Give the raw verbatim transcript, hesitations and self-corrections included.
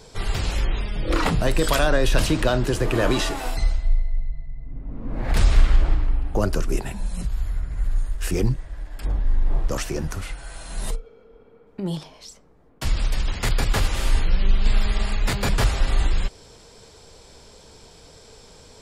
Hay que parar a esa chica antes de que le avise. ¿Cuántos vienen? ¿Cien? ¿Doscientos? Miles.